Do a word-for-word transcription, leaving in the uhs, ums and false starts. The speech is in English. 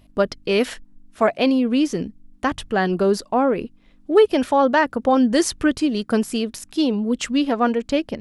But if, for any reason, that plan goes awry, we can fall back upon this prettily conceived scheme which we have undertaken.